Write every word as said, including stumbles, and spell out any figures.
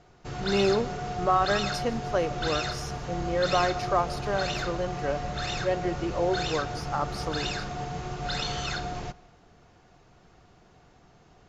New, modern tinplate works in nearby Trostre and Trilindra rendered the old works obsolete.